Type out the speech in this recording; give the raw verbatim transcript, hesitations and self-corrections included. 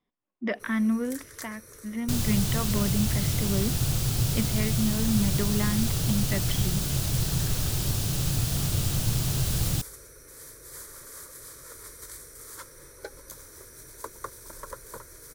The annual Saxzim Winter Birding Festival is held near Meadowlands in February.